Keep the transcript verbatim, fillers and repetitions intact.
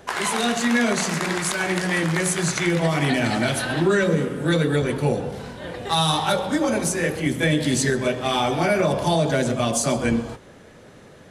Just to let you know, she's going to be signing her name Missus Giovanni now. That's really, really, really cool. Uh, I, we wanted to say a few thank yous here, but uh, I wanted to apologize about something.